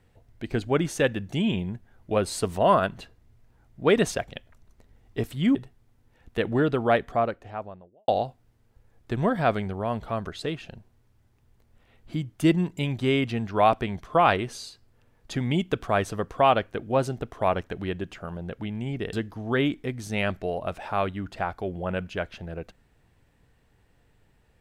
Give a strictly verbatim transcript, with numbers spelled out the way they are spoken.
Because what he said to Dean was, Savant, wait a second. If you that we're the right product to have on the wall, then we're having the wrong conversation. He didn't engage in dropping price to meet the price of a product that wasn't the product that we had determined that we needed. It's a great example of how you tackle one objection at a time.